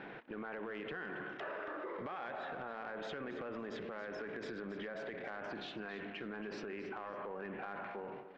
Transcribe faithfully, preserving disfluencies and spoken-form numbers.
no matter where you turned. But uh, I was certainly pleasantly surprised. Like, this is a majestic passage tonight, tremendously powerful and impactful.